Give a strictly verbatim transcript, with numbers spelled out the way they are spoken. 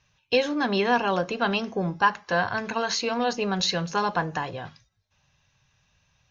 És una mida relativament compacta en relació amb les dimensions de la pantalla.